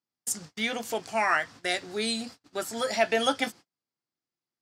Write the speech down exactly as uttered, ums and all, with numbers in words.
beautiful park that we was have been looking